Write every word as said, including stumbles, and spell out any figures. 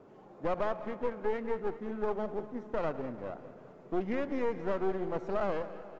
जब आप टिकट देंगे तो तीन लोगों को किस तरह देंगे? तो ये भी एक जरूरी मसला है